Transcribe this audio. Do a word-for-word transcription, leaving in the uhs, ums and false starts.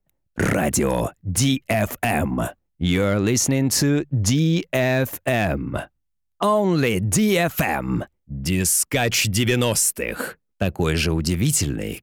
Radio ди эф эм. You're listening to ди эф эм. Only ди эф эм. Дискач девяностых. Такой же удивительный,